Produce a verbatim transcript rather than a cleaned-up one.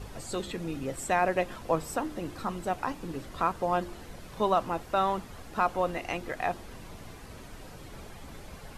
a social media Saturday, or something comes up, I can just pop on, pull up my phone, pop on the Anchor F